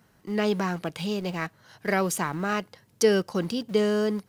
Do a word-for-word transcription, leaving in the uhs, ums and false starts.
ในบางประเทศนะคะเราสามารถเจอคนที่เดิน